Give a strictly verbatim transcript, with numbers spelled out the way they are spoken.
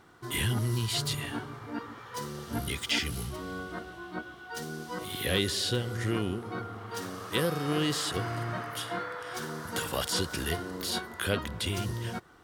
И амнистия ни к чему. Я и сам живу первый сорт, двадцать лет как день